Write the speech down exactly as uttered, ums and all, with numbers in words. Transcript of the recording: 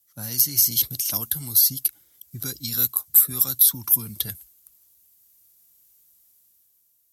weil sie sich mit lauter Musik über ihre Kopfhörer zudröhnte.